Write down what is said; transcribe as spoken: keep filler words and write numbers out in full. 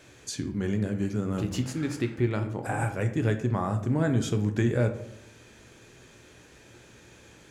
meldinger i virkeligheden. Det er tit sådan lidt stikpiller, han får. Ja, rigtig, rigtig meget. Det må han jo så vurdere, at